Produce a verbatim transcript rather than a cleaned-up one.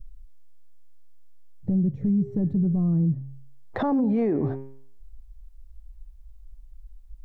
Then the trees said to the vine, "Come you."